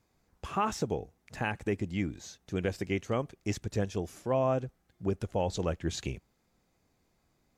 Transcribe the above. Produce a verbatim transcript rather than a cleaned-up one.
possible tack they could use to investigate Trump is potential fraud with the false elector scheme.